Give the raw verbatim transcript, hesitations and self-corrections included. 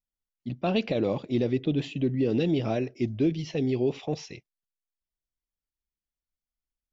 Il paraît qu'alors il avait au-dessus de lui un amiral et deux vice-amiraux français.